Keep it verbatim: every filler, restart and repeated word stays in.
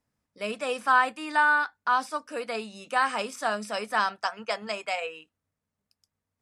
你哋快啲啦，阿叔佢哋而家喺上水站等緊你哋